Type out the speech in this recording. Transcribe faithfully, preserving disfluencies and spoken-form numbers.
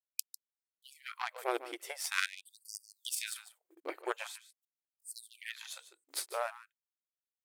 like Father P T said, he says, like, we're just, he's just a stud.